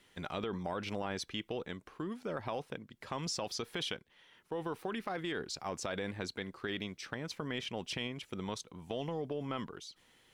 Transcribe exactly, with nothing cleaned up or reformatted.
and other marginalized people improve their health and become self-sufficient. For over forty-five years, Outside In has been creating transformational change for the most vulnerable members.